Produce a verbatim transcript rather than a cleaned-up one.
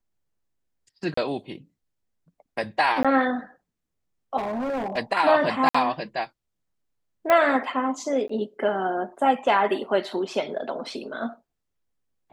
四个物品，很大。那哦，很大哦，很大哦，很大。那它是一个在家里会出现的东西吗？